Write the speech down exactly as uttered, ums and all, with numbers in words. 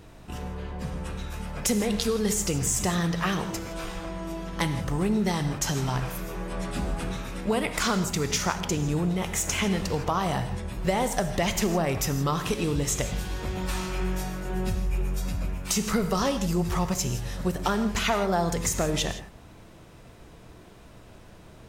To make your listing stand out and bring them to life. When it comes to attracting your next tenant or buyer, there's a better way to market your listing. To provide your property with unparalleled exposure,